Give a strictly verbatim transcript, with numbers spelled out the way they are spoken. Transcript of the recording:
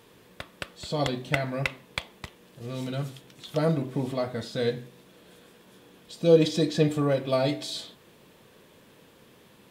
solid camera, aluminum. It's vandal proof, like I said. It's thirty-six infrared lights.